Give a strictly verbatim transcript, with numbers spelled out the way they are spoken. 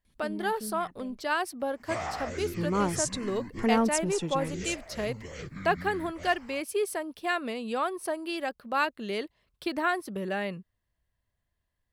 पंद्रह सँ उनचास बरखक छब्बीस प्रतिशत लोक एचआईवी पॉजिटिव छथि तखन हुनकर बेसी सङ्ख्यामे यौन सङ्गी रखबाक लेल खिधांस भेलनि।